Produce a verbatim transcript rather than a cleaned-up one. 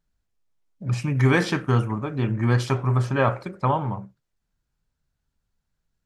E Şimdi güveç yapıyoruz burada. Diyelim güveçte kuru fasulye yaptık, tamam mı?